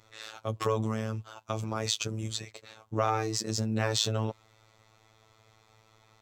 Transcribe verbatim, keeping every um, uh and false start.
A program of Maestro Music. Rise is a national